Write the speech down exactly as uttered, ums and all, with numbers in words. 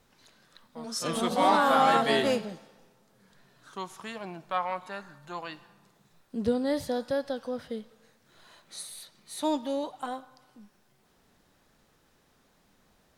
On se rend à rêver. S'offrir une parentèle dorée. Donner sa tête à coiffer. Son dos à